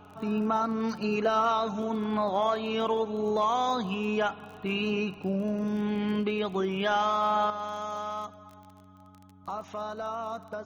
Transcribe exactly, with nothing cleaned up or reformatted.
من إله غير الله يأتيكم بضياء أفلا تسمعون